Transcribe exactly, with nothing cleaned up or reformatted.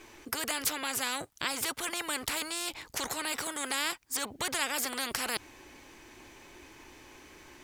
गोदान समाजाव आइजोफोरनि मोनथायनि खुरख'नायखौ नुना जोबोद रागा जोंनो ओंखारो।